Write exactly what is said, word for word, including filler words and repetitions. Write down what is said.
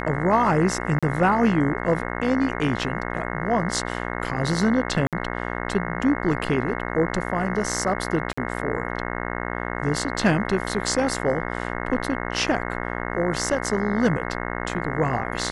A rise in the value of any agent at once causes an attempt to duplicate it or to find a substitute for it. This attempt, if successful, puts a check or sets a limit to the rise.